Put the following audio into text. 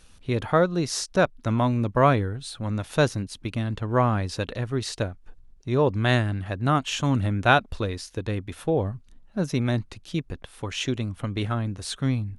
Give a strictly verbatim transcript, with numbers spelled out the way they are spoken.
He had hardly stepped among the briars when the pheasants began to rise at every step. The old man had not shown him that place the day before, as he meant to keep it for shooting from behind the screen.